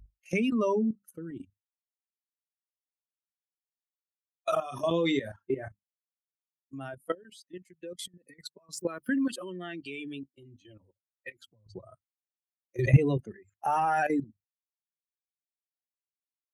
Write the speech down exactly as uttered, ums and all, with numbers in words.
Halo three. Uh, oh yeah, yeah. My first introduction to Xbox Live, pretty much online gaming in general. Xbox Live. And Halo three. I